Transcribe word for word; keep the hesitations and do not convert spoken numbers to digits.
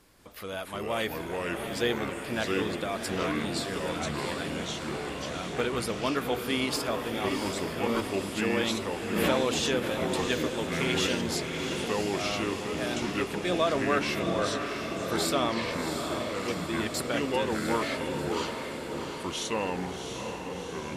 For that, my wife was able to connect those dots a lot easier than I could. Uh, but it was a wonderful feast, helping out most wonderful, enjoying fellowship at two different locations. Fellowship uh, and it can be a lot of work for for some uh, with the expected. A lot of work for some.